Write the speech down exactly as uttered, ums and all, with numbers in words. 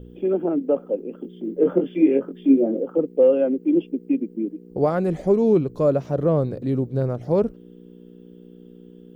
فينا نتدخل آخر شيء آخر شيء آخر شيء يعني آخرتها يعني في مشكلة كتير كبيرة. وعن الحلول قال حران للبنان الحر: